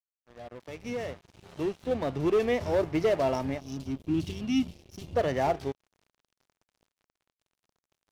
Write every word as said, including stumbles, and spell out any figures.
हजार रुपए की है दोस्तों। मधुरे में और विजयवाड़ा में किलो चांदी सत्तर हजार दो